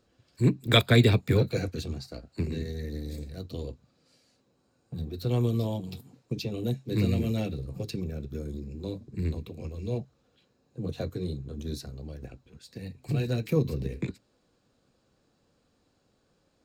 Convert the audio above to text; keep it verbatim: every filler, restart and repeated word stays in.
ん学会で発表学会発表しました。うん、であとベトナムのうちのねベトナムのある、うん、ホチミンにある病院 の,、うん、のところのでもひゃくにんの獣医さんの前で発表して、この間京都で